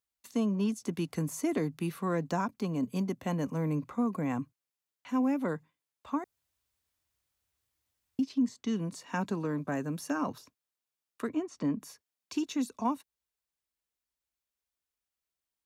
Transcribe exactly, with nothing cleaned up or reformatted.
thing needs to be considered before adopting an independent learning program. However, part of teaching students how to learn by themselves. For instance, teachers often